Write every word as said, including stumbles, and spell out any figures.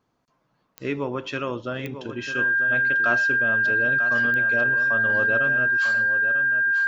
ای بابا چرا اوضاع اینطوری شد؟ من که قصد بهم زدن کانون گرم خانواده رو نداشتم.